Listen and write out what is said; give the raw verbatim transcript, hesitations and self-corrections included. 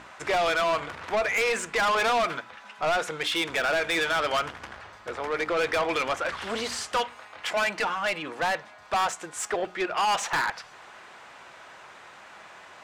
going on? What is going on? Oh, that's a machine gun. I don't need another one. There's already got a golden one. Like, would you stop trying to hide, you rad bastard scorpion arsehat?